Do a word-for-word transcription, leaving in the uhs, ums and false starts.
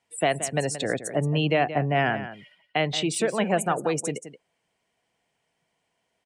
defense minister. It's Anita Anand. And she certainly has not wasted